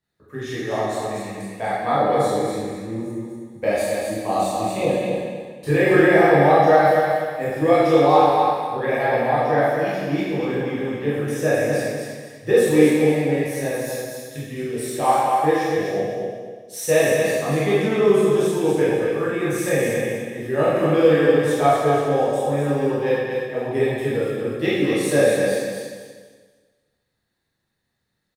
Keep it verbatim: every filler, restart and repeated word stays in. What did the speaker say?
Appreciate you obviously listening back my way so we can improve best as we possibly can. Today we're going to have a mock draft, and throughout July, we're going to have a mock draft for each week, and we're going to be doing different settings. This week only makes sense to do the Scott Fish Bowl settings. I'm going to get through those in just a little bit. They're pretty insane. If you're unfamiliar with the Scott Fish Bowl, I'll explain it a little bit, and we'll get into the ridiculous settings.